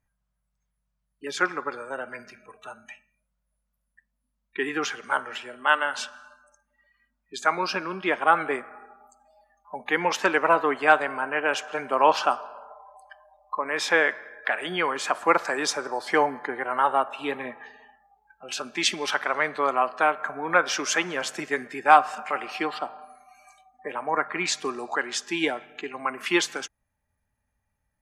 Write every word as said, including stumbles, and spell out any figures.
Y eso es lo verdaderamente importante. Queridos hermanos y hermanas, estamos en un día grande, aunque hemos celebrado ya de manera esplendorosa, con ese cariño, esa fuerza y esa devoción que Granada tiene al Santísimo Sacramento del altar como una de sus señas de identidad religiosa, el amor a Cristo en la Eucaristía, que lo manifiesta